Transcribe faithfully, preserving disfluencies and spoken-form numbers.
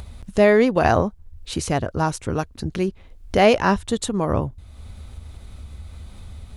"Very well," she said at last reluctantly. "Day after tomorrow."